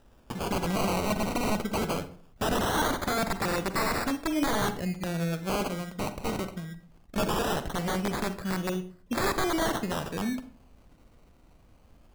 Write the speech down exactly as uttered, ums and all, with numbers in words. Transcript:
something about and the road along the Silverton. Not that, he said kindly, you don't really like it, Adam.